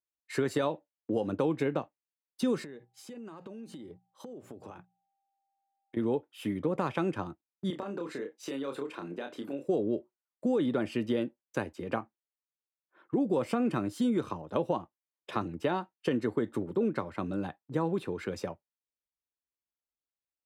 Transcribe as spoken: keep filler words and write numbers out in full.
赊销我们都知道，就是先拿东西后付款。比如许多大商场一般都是先要求厂家提供货物，过一段时间再结账。如果商场信誉好的话，厂家甚至会主动找上门来要求赊销。